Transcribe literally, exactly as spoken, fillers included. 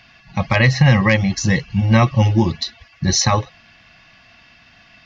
Aparece en el remix de "Knock on Wood" de South.